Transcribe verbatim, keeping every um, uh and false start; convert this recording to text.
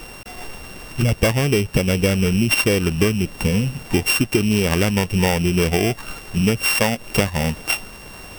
La parole est à Madame Michèle Bonneton pour soutenir l'amendement numéro neuf cent quarante.